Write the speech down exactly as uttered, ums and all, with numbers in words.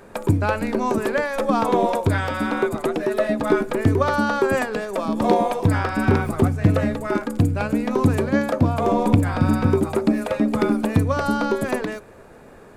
Ánimo de legua boca, mamá se legua, legua de legua boca, mamá se legua, ánimo de legua boca, mamá se legua, legua de legua.